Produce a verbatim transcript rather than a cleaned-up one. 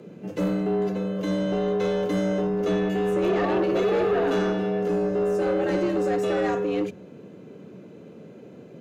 I don't need to pay for that. So what I did was I started out the intro.